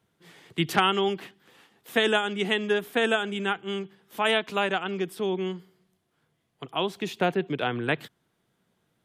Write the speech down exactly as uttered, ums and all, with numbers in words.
Die Tarnung, Felle an die Hände, Felle an die Nacken, Feierkleider angezogen und ausgestattet mit einem leckeren